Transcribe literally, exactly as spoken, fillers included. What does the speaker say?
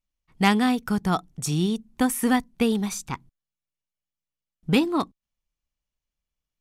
長いことじーっと座っていました。ベゴ